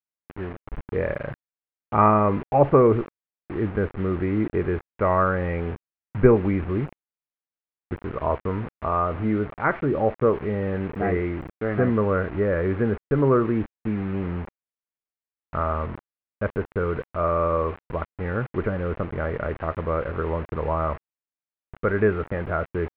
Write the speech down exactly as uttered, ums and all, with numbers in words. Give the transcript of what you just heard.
Yeah. Um, also, in this movie, it is starring Bill Weasley, which is awesome. Uh, he was actually also in nice. a Very similar, nice. yeah, he was in a similarly themed um, episode of Black Mirror, which I know is something I, I talk about every once in a while. But it is a fantastic